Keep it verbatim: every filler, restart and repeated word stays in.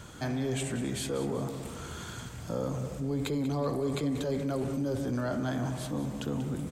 And yesterday, so uh, uh, we can't we can't take no nothing right now. So until we